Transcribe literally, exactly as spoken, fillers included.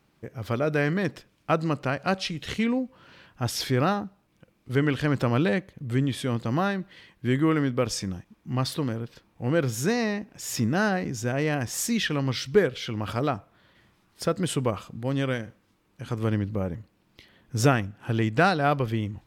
אבל עד האמת, עד מתי? עד שהתחילו הספירה ומלחמת המלך וניסיונות המים, והגיעו למדבר סיני. מה זאת אומרת? הוא אומר, זה, סיני, זה היה השיא של המשבר, של מחלה. קצת מסובך. בואו נראה איך הדברים מתבהרים. זין, הלידה לאבא ואמא.